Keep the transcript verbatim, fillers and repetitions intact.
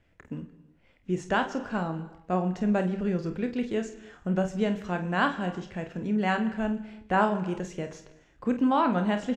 Wie es dazu kam, warum Tim Balibrio so glücklich ist und was wir in Fragen Nachhaltigkeit von ihm lernen können, darum geht es jetzt. Guten Morgen und herzlich